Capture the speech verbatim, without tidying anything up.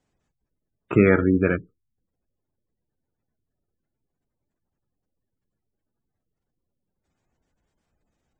Che ridere.